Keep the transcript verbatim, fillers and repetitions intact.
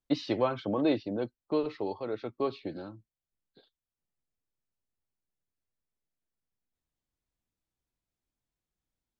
你喜欢什么类型的歌手或者是歌曲呢？